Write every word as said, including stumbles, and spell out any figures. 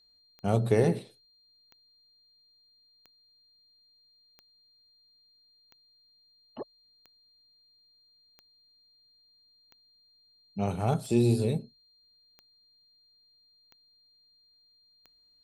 Ok. Ajá, sí, sí, sí.